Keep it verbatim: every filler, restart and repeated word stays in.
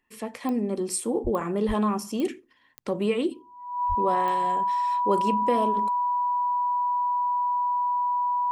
فاكهة من السوق واعملها انا عصير طبيعي و... واجيب